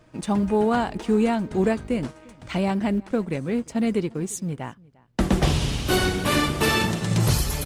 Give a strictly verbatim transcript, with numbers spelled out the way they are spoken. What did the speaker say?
정보와 교양, 오락 등 다양한 프로그램을 전해드리고 있습니다.